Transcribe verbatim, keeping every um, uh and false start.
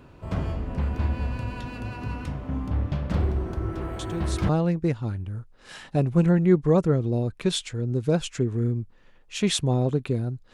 Stood smiling behind her, and when her new brother-in-law kissed her in the vestry room, she smiled again,